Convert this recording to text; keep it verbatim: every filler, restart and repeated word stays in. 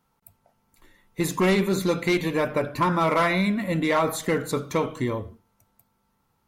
His grave is located at the Tamarain in the outskirts of Tokyo.